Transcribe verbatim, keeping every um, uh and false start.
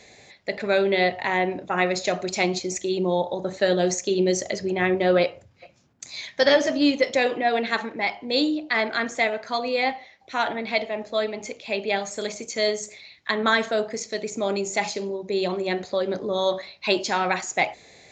the corona um, virus job retention scheme, or, or the furlough scheme as, as we now know it. For those of you that don't know and haven't met me, um, I'm Sarah Collier, Partner and Head of Employment at K B L Solicitors, and my focus for this morning's session will be on the employment law H R aspect